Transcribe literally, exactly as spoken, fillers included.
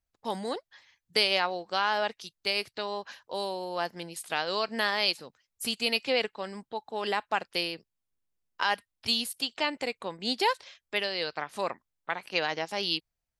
común de abogado, arquitecto o administrador, nada de eso. Sí tiene que ver con un poco la parte artística, entre comillas, pero de otra forma, para que vayas ahí